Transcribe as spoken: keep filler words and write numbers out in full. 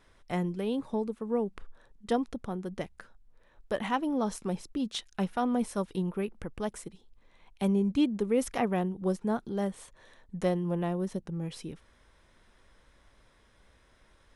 and laying hold of a rope, jumped upon the deck. But having lost my speech, I found myself in great perplexity, and indeed the risk I ran was not less than when I was at the mercy of